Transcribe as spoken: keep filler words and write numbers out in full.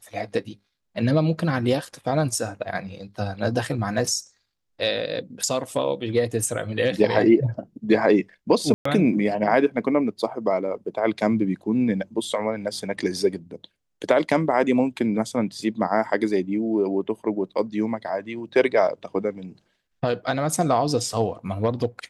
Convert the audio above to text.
في الحته دي. انما ممكن على اليخت فعلا سهله، يعني انت داخل مع ناس آه، بصرفه ومش جايه تسرق من دي الاخر يعني. حقيقة دي حقيقة. بص وكمان ممكن يعني عادي، احنا كنا بنتصاحب على بتاع الكامب، بيكون بص عموما الناس هناك لذيذة جدا. بتاع الكامب عادي ممكن مثلا تسيب معاه حاجة زي دي و- وتخرج وتقضي يومك عادي وترجع تاخدها من. طيب انا مثلا لو عاوز اتصور، ما انا برضو